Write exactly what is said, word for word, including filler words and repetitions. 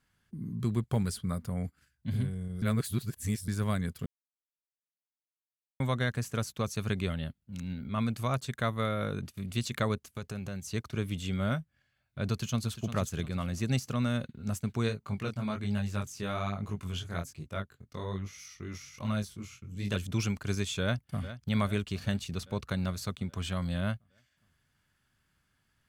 byłby pomysł na tą mhm. y, zdecentralizowanie. Uwaga, jaka jest teraz sytuacja w regionie. Mamy dwa ciekawe, dwie ciekawe tendencje, które widzimy dotyczące współpracy regionalnej. Z jednej strony następuje kompletna marginalizacja Grupy Wyszehradzkiej, tak? To już, już ona jest już widać w dużym kryzysie. Nie ma wielkiej chęci do spotkań na wysokim poziomie.